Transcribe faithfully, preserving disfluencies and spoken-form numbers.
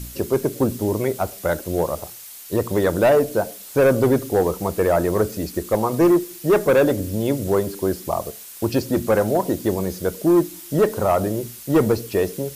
чіпити культурний аспект ворога. Як виявляється, серед довідкових матеріалів російських командирів є перелік днів воїнської слави. У числі перемог, які вони святкують, є крадені, є безчесні